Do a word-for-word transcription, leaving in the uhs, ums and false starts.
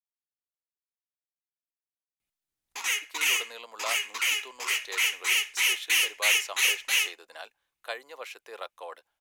അമേരിക്കയിലുടനീളമുള്ള നൂറ്റി തൊണ്ണൂറ് സ്റ്റേഷനുകളിൽ സ്പെഷ്യൽ പരിപാടി സംപ്രേഷണം ചെയ്തതിനാൽ കഴിഞ്ഞ വർഷത്തെ റെക്കോർഡ്